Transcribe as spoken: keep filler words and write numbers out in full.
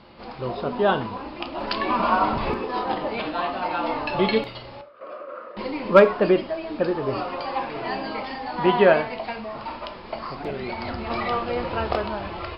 Lungsat yan. Video. Wait, tabit. Tabit, tabit. Video ah. Okay.